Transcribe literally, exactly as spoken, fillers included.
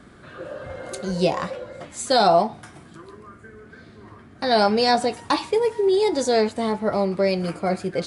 Yeah. So, I don't know, Mia, I was like, I feel like Mia deserves to have her own brand new car seat that